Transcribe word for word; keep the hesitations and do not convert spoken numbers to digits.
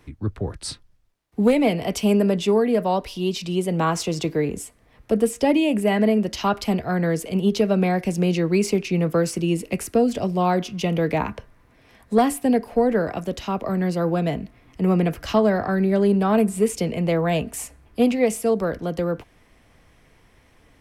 reports. Women attain the majority of all P H Ds and master's degrees, but the study examining the top ten earners in each of America's major research universities exposed a large gender gap. Less than a quarter of the top earners are women, and women of color are nearly non-existent in their ranks. Andrea Silbert led the report.